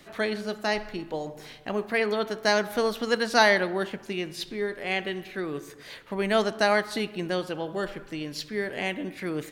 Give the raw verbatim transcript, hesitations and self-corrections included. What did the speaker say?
praises of thy people. And we pray, Lord, that thou would fill us with a desire to worship thee in spirit and in truth. For we know that thou art seeking those that will worship thee in spirit and in truth.